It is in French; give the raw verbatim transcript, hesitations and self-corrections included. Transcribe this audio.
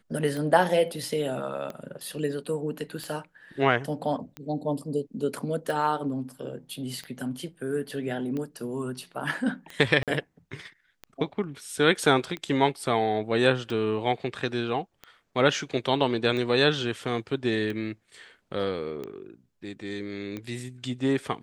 dans les zones d'arrêt, tu sais, euh, sur les autoroutes et tout ça. Ouais. T'en- quand tu rencontres d'autres d'autres motards, donc euh, tu discutes un petit peu, tu regardes les motos, tu parles. Ouais. Trop cool. C'est vrai que c'est un truc qui manque, ça, en voyage, de rencontrer des gens. Voilà, je suis content. Dans mes derniers voyages, j'ai fait un peu des, euh, des, des visites guidées, enfin,